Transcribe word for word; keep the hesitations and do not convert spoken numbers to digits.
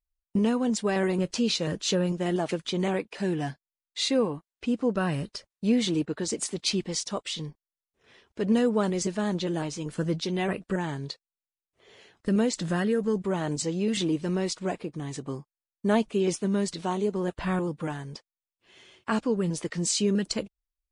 No one's wearing a t-shirt showing their love of generic cola. Sure, people buy it, usually because it's the cheapest option. But no one is evangelizing for the generic brand. The most valuable brands are usually the most recognizable. Nike is the most valuable apparel brand. Apple wins the consumer tech